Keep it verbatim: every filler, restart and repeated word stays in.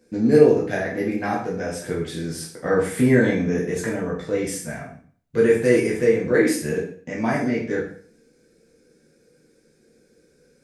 the middle of the pack, maybe not the best coaches, are fearing that it's going to replace them. But if they if they embraced it, it might make their